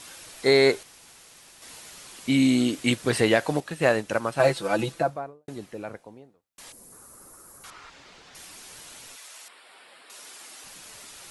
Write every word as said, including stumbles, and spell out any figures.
Eh, y, y pues ella como que se adentra más a eso. Alita Battle Angel, te la recomiendo.